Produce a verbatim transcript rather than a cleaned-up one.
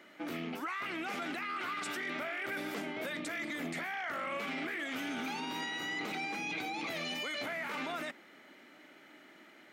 Riding up and down our street, baby, they're taking care of me and you. We pay our money.